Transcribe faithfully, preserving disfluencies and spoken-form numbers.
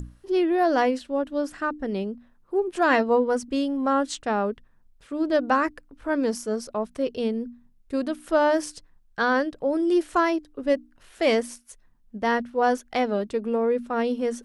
He realized what was happening. Hoopdriver was being marched out through the back premises of the inn to the first and only fight with fists that was ever to glorify his